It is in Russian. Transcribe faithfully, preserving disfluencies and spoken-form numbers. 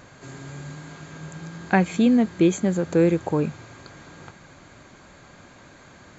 афина песня за той рекой